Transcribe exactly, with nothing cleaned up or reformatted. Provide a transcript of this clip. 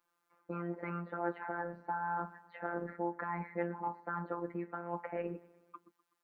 現正在長沙長富街勸學生早啲返屋企